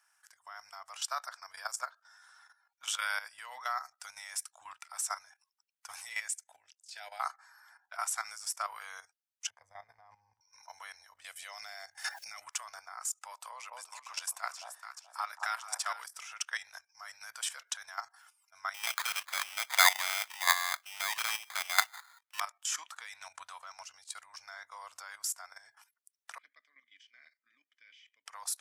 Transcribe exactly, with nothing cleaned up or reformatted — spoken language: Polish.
tak powiem, na warsztatach, na wyjazdach, że yoga to nie jest kult asany. To nie jest kult ciała. Asany zostały przekazane nam, obojętnie objawione, nauczone nas po to, żeby z nich korzystać, ale każde ciało jest troszeczkę inne. Ma inne doświadczenia, ma inne krytykę, inne traumy, ma inne ograniczenia, ma ciutkę inną budowę, może mieć różnego rodzaju stany, trochę patologiczne lub też po prostu